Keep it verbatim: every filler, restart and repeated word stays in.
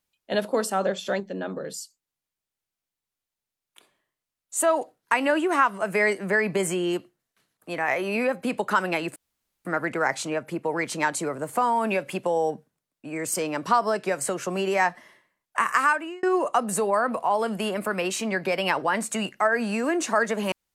and of course, how their strength in numbers. So I know you have a very, very busy, you know, you have people coming at you from every direction. You have people reaching out to you over the phone. You have people you're seeing in public. You have social media. How do you absorb all of the information you're getting at once? Do you, are you in charge of